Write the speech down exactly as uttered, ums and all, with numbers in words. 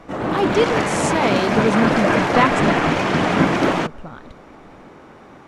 I didn't say there was nothing to that, he replied.